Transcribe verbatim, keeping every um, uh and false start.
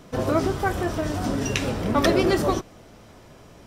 Тоже так-то. А вы видели, сколько